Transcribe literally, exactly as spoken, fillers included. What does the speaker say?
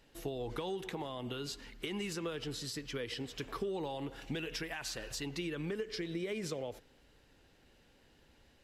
for Gold commanders in these emergency situations to call on military assets, indeed a military liaison officer.